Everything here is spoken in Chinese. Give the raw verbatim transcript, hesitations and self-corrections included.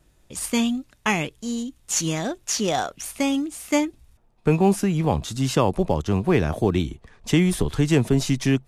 三二一九九三三。本公司以往之绩效不保证未来获利，且与所推荐分析之